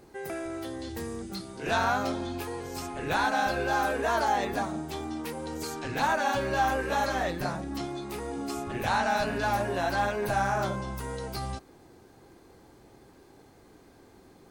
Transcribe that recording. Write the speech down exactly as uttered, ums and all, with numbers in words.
La la la la la la la la la la la la la la la la la.